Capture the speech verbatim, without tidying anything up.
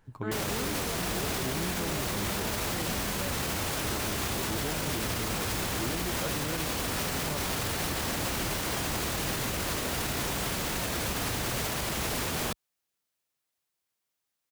거기